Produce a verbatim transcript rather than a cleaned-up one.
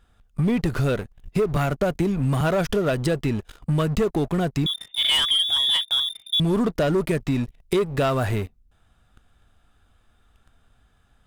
मिठघर हे भारतातील महाराष्ट्र राज्यातील मध्य कोकणातील मुरुड तालुक्यातील एक गाव आहे.